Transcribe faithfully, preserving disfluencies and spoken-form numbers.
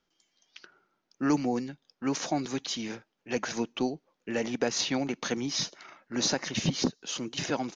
L'aumône, l'offrande votive, l'ex voto, la libation, les prémices, le sacrifice sont différentes